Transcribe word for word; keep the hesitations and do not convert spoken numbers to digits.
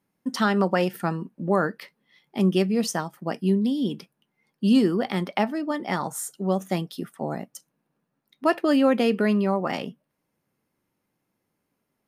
time away from work and give yourself what you need. You and everyone else will thank you for it. What will your day bring your way?